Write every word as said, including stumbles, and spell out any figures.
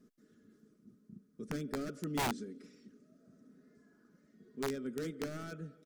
Well, thank God for music. We have a great God